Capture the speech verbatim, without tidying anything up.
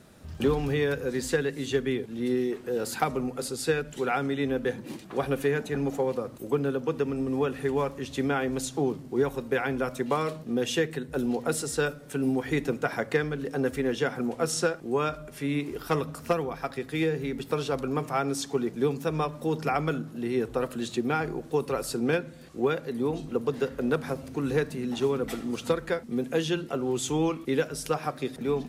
اليوم هي رسالة إيجابية لأصحاب المؤسسات والعاملين بها، وإحنا في هذه المفاوضات وقلنا لابد من منوال حوار اجتماعي مسؤول ويأخذ بعين الاعتبار مشاكل المؤسسة في المحيط نتاعها كامل، لأن في نجاح المؤسسة وفي خلق ثروة حقيقية هي باش ترجع بالمنفعة الناس الكلية. اليوم ثم قوة العمل اللي هي الطرف الاجتماعي وقوة رأس المال، واليوم لابد أن نبحث كل هذه الجوانب المشتركة من أجل الوصول إلى إصلاح حقيقي. اليوم